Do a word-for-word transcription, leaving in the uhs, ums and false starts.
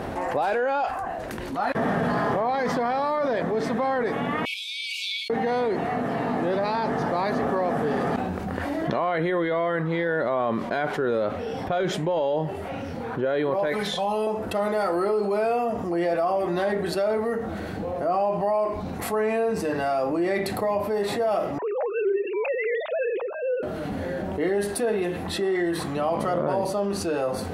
Light her up. Light her. All right, so how are they? What's the verdict? Here we go. Good hot, spicy crawfish. All right, here we are in here um, after the post bowl. Joe, you want to take this? Bowl turned out really well. We had all the neighbors over. They all brought friends, and uh, we ate the crawfish up. Here's to you. Cheers. And y'all try to bowl some yourselves.